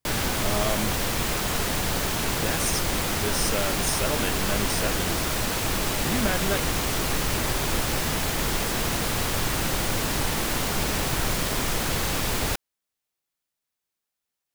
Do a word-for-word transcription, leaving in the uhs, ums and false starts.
Um, yes, this, uh, this settlement in ninety-seven. Can you imagine that?